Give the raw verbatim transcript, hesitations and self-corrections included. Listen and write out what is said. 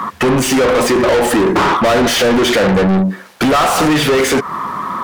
Bundesliga passiert auch viel. Mal schnell durchgegangen, Benny. Blaswig wechselt